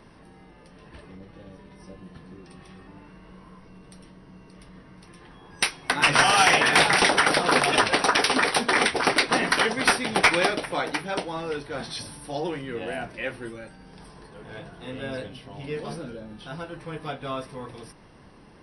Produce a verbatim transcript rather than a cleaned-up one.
Every single Blair fight, you've had one of those guys just following you yeah. around everywhere. Okay. And uh, he gave us one hundred twenty-five dollars to Oracle.